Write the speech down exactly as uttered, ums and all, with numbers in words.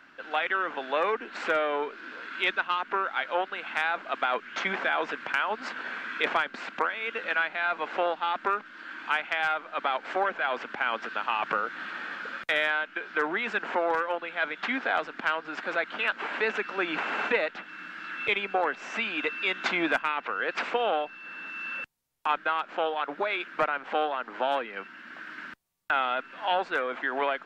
lighter of a load, so in the hopper I only have about two thousand pounds. If I'm sprayed and I have a full hopper, I have about four thousand pounds in the hopper. And the reason for only having two thousand pounds is because I can't physically fit any more seed into the hopper. It's full. I'm not full on weight, but I'm full on volume. Uh, also, if you're like,